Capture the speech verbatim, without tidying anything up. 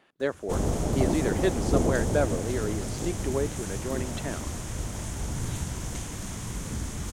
Therefore, he is either hidden somewhere in Beverly or he has sneaked away to an adjoining town.